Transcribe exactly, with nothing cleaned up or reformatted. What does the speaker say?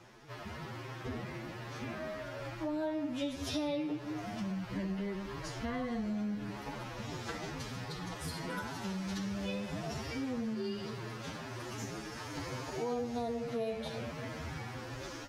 one hundred ten. one hundred ten. one hundred.